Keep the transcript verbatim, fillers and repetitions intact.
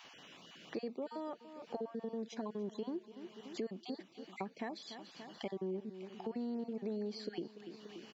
Gabriel Oon-Chong-jin, Judith Prakash, and Gwee Li Sui.